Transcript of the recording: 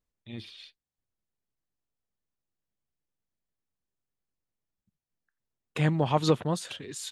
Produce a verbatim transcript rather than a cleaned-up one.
ماشي. كام محافظة في مصر؟